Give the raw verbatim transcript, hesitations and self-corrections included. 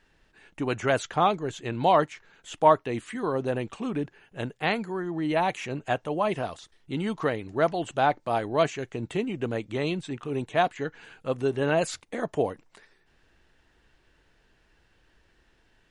to address Congress in March sparked a furor that included an angry reaction at the White House. In Ukraine, rebels backed by Russia continued to make gains, including capture of the Donetsk airport.